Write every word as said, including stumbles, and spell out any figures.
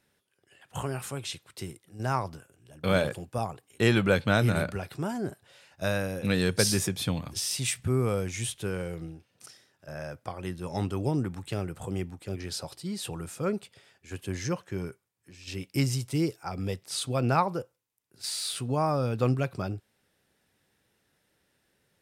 la première fois que j'écoutais Nard, l'album ouais. dont on parle, et, et le Blackman, et ouais. le Blackman, euh, il n'y avait pas de déception là. Si je peux euh, juste euh, euh, parler de On the One, le bouquin, le premier bouquin que j'ai sorti sur le funk, je te jure que j'ai hésité à mettre soit Nard, soit euh, Don Blackman.